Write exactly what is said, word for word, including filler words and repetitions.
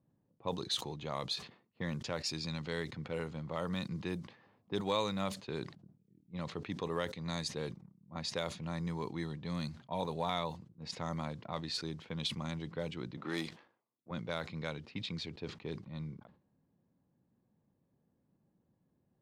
public school jobs here in Texas in a very competitive environment, and did did well enough to, you know, for people to recognize that my staff and I knew what we were doing. All the while, this time I obviously had finished my undergraduate degree, went back and got a teaching certificate, and